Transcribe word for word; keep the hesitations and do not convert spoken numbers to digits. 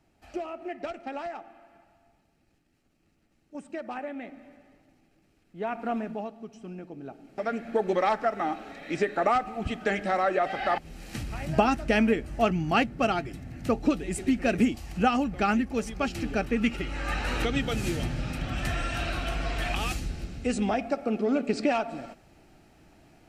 जो आपने डर फैलाया उसके बारे में यात्रा में बहुत कुछ सुनने को मिला। सदन को गुमराह करना इसे कदापि उचित नहीं ठहराया जा सकता। बात कैमरे और माइक पर आ गई तो खुद स्पीकर भी राहुल गांधी को स्पष्ट करते दिखे। कभी बंद नहीं हुआ। इस माइक का कंट्रोलर किसके हाथ में?